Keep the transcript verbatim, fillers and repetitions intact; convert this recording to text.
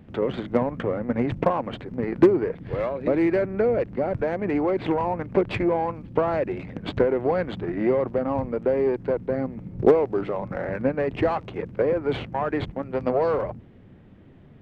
has gone to him, and he's promised him he'd do this. Well, but he doesn't do it. God damn it, he waits along and puts you on Friday instead of Wednesday. You ought to have been on the day that that damn Wilbur's on there, and then they jock you. They're the smartest ones in the world.